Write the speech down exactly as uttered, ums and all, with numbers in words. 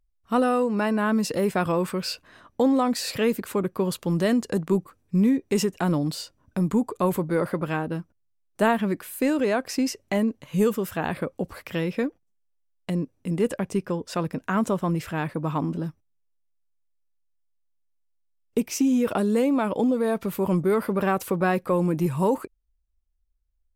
Hallo, mijn naam is Eva Rovers. Onlangs schreef ik voor de Correspondent het boek Nu is het aan ons. Een boek over burgerberaden. Daar heb ik veel reacties en heel veel vragen op gekregen. En in dit artikel zal ik een aantal van die vragen behandelen. Ik zie hier alleen maar onderwerpen voor een burgerberaad voorbij komen die hoog